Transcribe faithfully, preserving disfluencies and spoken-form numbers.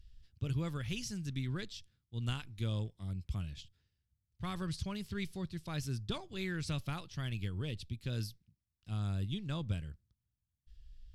but whoever hastens to be rich will not go unpunished. Proverbs twenty-three, four through five says, don't wear yourself out trying to get rich because uh, you know better.